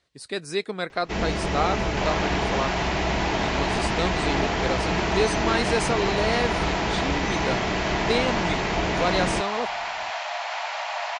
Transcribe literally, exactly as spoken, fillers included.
Isso quer dizer que o mercado está estável, não dá para a gente falar que nós estamos em recuperação de preço, mas essa leve, tímida, tênue variação ela